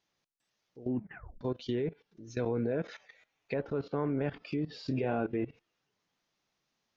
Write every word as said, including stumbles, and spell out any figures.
Route Brocquier, zéro neuf, quatre cents Mercus-Garrabet